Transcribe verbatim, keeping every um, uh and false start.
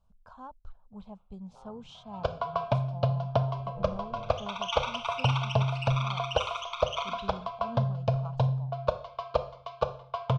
cup would have been so shallow in its fall that no further piecing of its parts would be in any way possible.